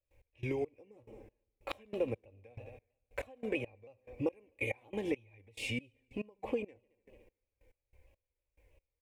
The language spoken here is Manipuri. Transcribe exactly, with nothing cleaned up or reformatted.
ꯂꯣꯟ ꯑꯃ ꯈꯟꯕ ꯃꯇꯝꯗ ꯈꯟꯕ ꯌꯥꯕ ꯃꯔꯝ ꯀꯌꯥ ꯑꯃ ꯂꯩ ꯍꯥꯏꯕꯁꯤ ꯃꯈꯣꯏꯅ